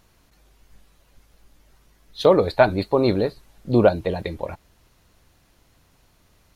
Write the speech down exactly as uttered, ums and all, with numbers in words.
Solo están disponibles durante la temporada.